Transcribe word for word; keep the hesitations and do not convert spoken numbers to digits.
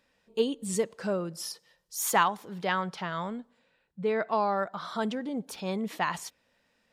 eight zip codes south of downtown, there are one hundred ten fast